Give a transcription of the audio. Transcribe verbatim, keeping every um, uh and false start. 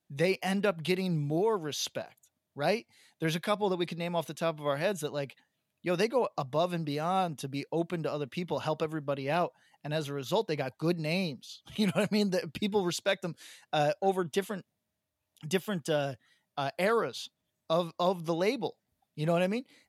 they end up getting more respect, right? There's a couple that we could name off the top of our heads that like, yo, they go above and beyond to be open to other people, help everybody out. And as a result, they got good names. You know what I mean? That people respect them uh, over different, different uh, uh, eras of, of the label. You know what I mean?